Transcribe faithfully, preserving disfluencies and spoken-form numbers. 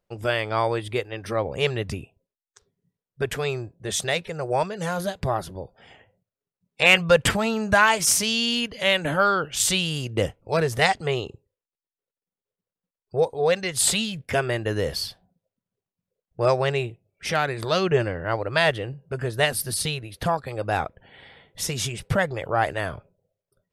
thing, always getting in trouble. Enmity. Between the snake and the woman? How's that possible? And between thy seed and her seed. What does that mean? When did seed come into this? Well, when he shot his load in her, I would imagine, because that's the seed he's talking about. See, she's pregnant right now.